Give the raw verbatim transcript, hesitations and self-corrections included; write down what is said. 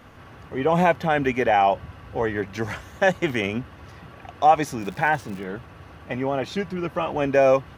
or you don't have time to get out, or you're driving, obviously the passenger, and you want to shoot through the front window